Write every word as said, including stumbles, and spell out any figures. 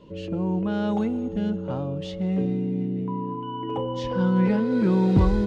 手马尾的好些，怅然如梦。